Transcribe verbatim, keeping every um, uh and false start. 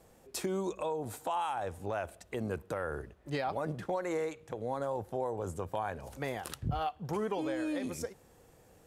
two oh five left in the third. Yeah. one twenty-eight to one oh four was the final. Man, uh, brutal there. It was